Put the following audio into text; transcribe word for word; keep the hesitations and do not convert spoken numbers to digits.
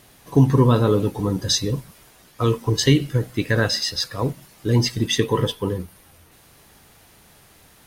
Comprovada la documentació, el Consell practicarà, si s'escau, la inscripció corresponent.